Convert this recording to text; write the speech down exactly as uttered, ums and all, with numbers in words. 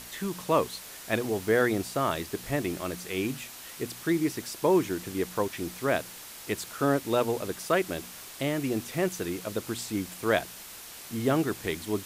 too close, and it will vary in size depending on its age, its previous exposure to the approaching threat, its current level of excitement, and the intensity of the perceived threat. Younger pigs will